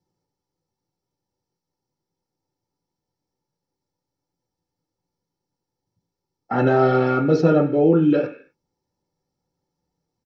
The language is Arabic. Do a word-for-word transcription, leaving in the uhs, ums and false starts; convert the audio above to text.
انا مثلا بقول